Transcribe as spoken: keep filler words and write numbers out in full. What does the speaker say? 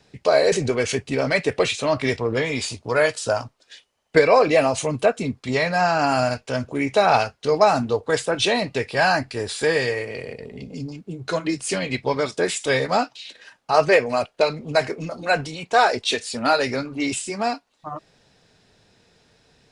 i paesi dove effettivamente poi ci sono anche dei problemi di sicurezza, però li hanno affrontati in piena tranquillità, trovando questa gente che anche se in, in- in condizioni di povertà estrema aveva una, tal- una- una- una dignità eccezionale, grandissima,